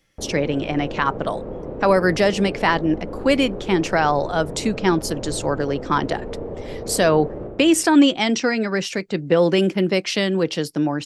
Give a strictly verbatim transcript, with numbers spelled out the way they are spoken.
trading in a Capitol. However, Judge McFadden acquitted Cantrell of two counts of disorderly conduct. So based on the entering a restricted building conviction, which is the more